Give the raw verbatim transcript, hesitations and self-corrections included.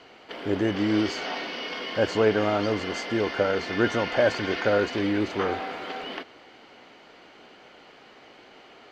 They did use, that's later on, those are the steel cars. The original passenger cars they used were